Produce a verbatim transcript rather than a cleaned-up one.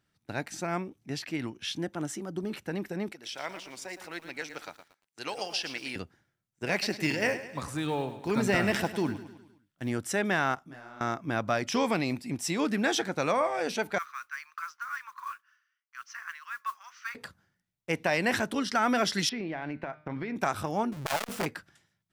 אתה רק שם, יש כאילו שני פנסים אדומים קטנים קטנים, כדי שהאמר שנוסע איתך לא יתנגש בך. זה לא אור שמאיר. זה רק שתראה, מחזיר אור. קוראים לזה עיני חתול. אני יוצא מה, מה, מהבית, שוב, אני עם, עם ציוד, עם נשק, אתה לא יושב ככה, אתה עם קסדה, עם הכל. יוצא, אני רואה באופק את העיני חתול של האמר השלישי, יעני, אתה, אתה מבין? את האחרון באופק.